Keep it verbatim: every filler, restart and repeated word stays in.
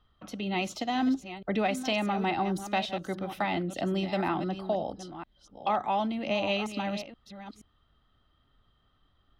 to be nice to them? Or do I stay among my own special group of friends and leave them out in the cold? Are all new A As my responsibility?